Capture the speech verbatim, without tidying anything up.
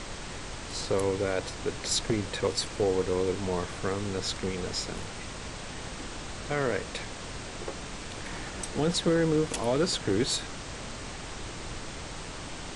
so that the screen tilts forward a little more from the screen assembly. Alright, once we remove all the screws,